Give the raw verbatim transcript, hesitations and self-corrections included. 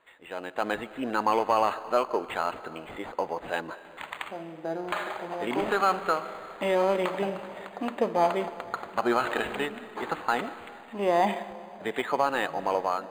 Žaneta mezi tím namalovala velkou část mísy s ovocem. Beru, líbí se vám to? Jo, líbí. Mě to baví. Baví vás kreslit? Je to fajn? Je. Vypichované omalování